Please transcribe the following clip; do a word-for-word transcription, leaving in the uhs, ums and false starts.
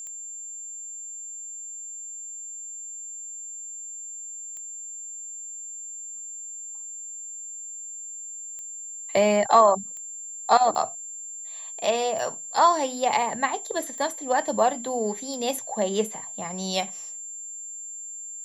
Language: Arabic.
اه اه اه اه آه، هي آه، معاكي، بس في نفس الوقت برضو في ناس كويسة يعني.